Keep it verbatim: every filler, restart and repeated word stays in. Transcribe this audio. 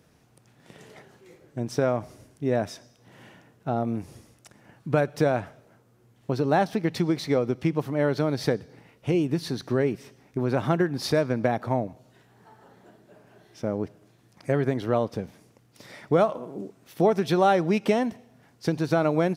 And so, yes. Um, but uh, was it last week or two weeks ago, the people from Arizona said, hey, this is great. It was one hundred seven back home. So we, everything's relative. Well, fourth of July weekend, since it's on a Wednesday,